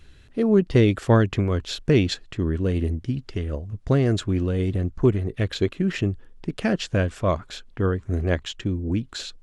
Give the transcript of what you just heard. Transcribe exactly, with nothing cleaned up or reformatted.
It would take far too much space to relate in detail the plans we laid and put in execution to catch that fox during the next two weeks.